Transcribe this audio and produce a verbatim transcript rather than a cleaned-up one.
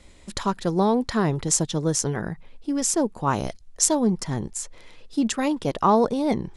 I've talked a long time to such a listener. He was so quiet, so intense. He drank it all in.